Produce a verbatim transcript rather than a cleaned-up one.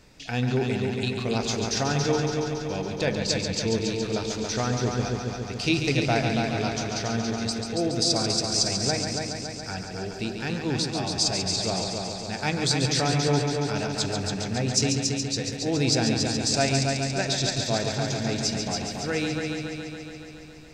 Angle in an equilateral triangle. Well, we don't need to draw the equilateral triangle, but the key thing about an equilateral triangle is that all the sides are the same length, and all the angles are the same as well. Now, angles in a triangle add up to one hundred eighty, so if all these angles are the same, let's just divide one hundred eighty by three.